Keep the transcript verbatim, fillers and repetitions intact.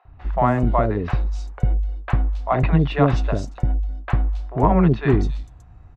fine by this. I can adjust it. What I want to do